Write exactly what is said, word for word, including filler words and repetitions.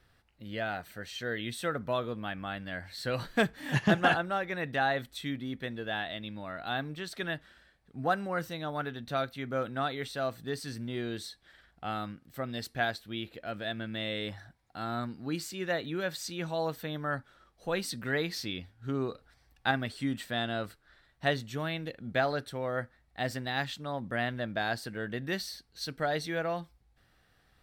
Yeah, for sure. You sort of boggled my mind there. So I'm not, I'm not going to dive too deep into that anymore. I'm just going to, one more thing I wanted to talk to you about, not yourself. This is news um, from this past week of M M A. Um, we see that U F C Hall of Famer Royce Gracie, who I'm a huge fan of, has joined Bellator as a national brand ambassador. Did this surprise you at all?